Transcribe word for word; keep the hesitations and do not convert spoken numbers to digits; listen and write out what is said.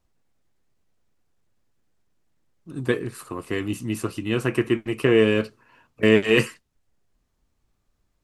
De- es como que mis, misoginia, o sea, que tiene que ver. Eh,